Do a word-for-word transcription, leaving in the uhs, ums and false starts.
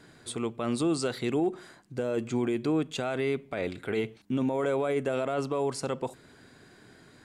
سلو پنځوس ذخیرو د جوړېدو چارې پیل کړې. نوموړی وایي دغه راز به ورسره په